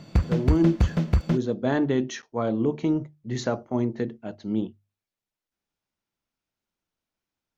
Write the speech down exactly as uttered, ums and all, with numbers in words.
The went with a bandage while looking disappointed at me.